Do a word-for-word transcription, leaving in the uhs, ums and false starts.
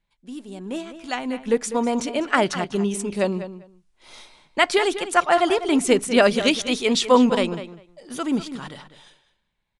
wie wir mehr kleine Glücksmomente im Alltag genießen können. Natürlich gibt's auch eure Lieblingshits, die euch richtig in Schwung bringen. So wie mich gerade.